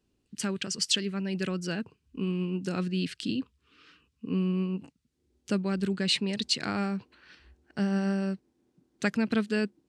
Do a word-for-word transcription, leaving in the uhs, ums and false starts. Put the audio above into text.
cały czas ostrzeliwanej drodze do Awdijiwki. To była druga śmierć, a e, tak naprawdę